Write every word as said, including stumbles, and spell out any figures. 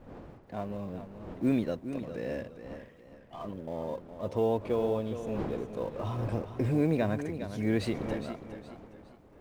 あの海だったので、あの東京に住んでると、あなんか海がなくて息苦しいみたいな